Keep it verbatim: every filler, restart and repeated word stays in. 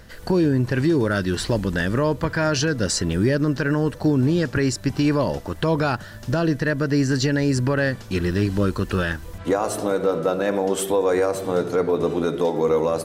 koji u intervju u radiju Slobodna Evropa kaže da se ni u jednom trenutku nije preispitivao oko toga da li treba da izađe na izbore ili da ih bojkotuje. Jasno je da, da nema uslova, jasno je trebalo da bude dogovora vlasti.